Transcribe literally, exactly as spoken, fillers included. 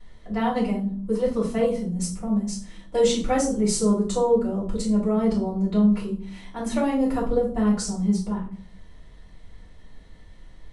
and Anne again, with little faith in this promise, though she presently saw the tall girl putting a bridle on the donkey and throwing a couple of bags on his back.